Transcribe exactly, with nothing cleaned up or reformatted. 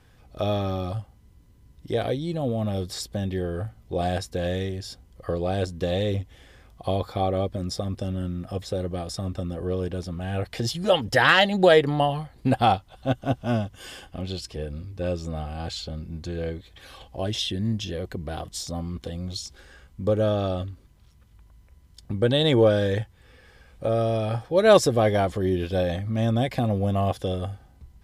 Uh, yeah, you don't want to spend your last days or last day all caught up in something and upset about something that really doesn't matter because you're going to die anyway tomorrow. Nah, I'm just kidding. That's not, I shouldn't joke. I shouldn't joke about some things. But, uh, but anyway, uh, what else have I got for you today? Man, that kind of went off the,